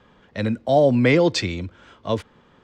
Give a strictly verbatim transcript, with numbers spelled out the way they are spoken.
and an all-male team of